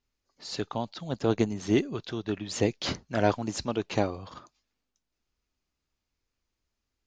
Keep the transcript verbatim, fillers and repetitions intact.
Ce canton est organisé autour de Luzech dans l'arrondissement de Cahors.